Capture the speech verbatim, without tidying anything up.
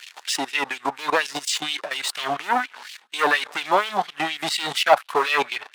procédé de Bogaziti à Istanbul, et elle a été membre du Wissenschaft College